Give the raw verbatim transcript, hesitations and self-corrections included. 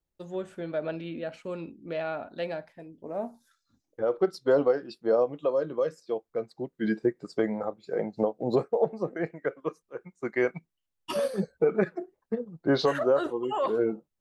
so wohlfühlen, weil man die ja schon mehr länger kennt, oder? Ja, prinzipiell, weil ich, ja, mittlerweile weiß ich auch ganz gut, wie die tickt, deswegen habe ich eigentlich noch umso, umso weniger Lust reinzugehen. Die ist schon sehr verrückt. Ey.